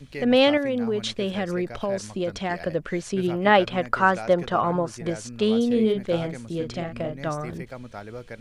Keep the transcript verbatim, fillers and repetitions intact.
The manner in which they had repulsed the attack of the preceding night had caused them to almost disdain in advance the attack at dawn.